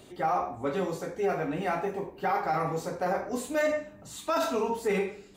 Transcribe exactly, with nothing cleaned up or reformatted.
क्या वजह हो सकती है, अगर नहीं आते तो क्या कारण हो सकता है, उसमें स्पष्ट रूप से